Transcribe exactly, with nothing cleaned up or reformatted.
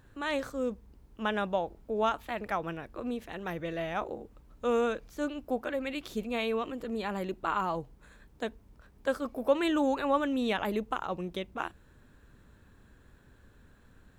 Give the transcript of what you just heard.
ไม่คือมันอะบอกกูว่าแฟนเก่ามันอะก็มีแฟนใหม่ไปแล้วเออซึ่งกูก็เลยไม่ได้คิดไงว่ามันจะมีอะไรหรือเปล่าแต่แต่คือกูก็ไม่รู้ไงว่ามันมีอะไรหรือเปล่ามึงเก็ทปะ